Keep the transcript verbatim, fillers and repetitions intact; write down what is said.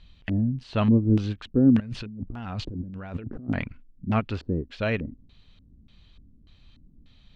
and some of his experiments in the past have been rather trying, not to say exciting.